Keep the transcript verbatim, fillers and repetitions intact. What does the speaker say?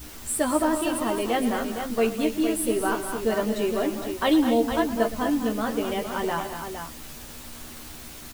सहभागी झालेल्यांना वैद्यकीय सेवा, गरम जेवण आणि मोफत दफन विमा देण्यात आला।